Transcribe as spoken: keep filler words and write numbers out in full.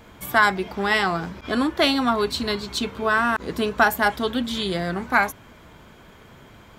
sabe, com ela. Eu não tenho uma rotina de tipo, ah, eu tenho que passar todo dia. Eu não passo.